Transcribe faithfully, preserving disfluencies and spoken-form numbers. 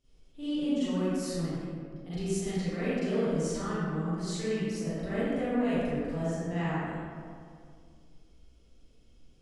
He enjoyed swimming, and he spent a great deal of his time along the streams that threaded their way through Pleasant Valley.